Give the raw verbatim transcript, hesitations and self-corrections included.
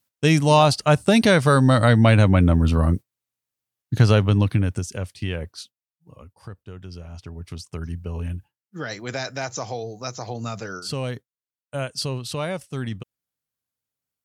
They lost. I think if I remember, I might have my numbers wrong because I've been looking at this F T X uh, crypto disaster, which was thirty billion. Right. With that, that's a whole, that's a whole nother. So I, uh, so, so I have thirty billion.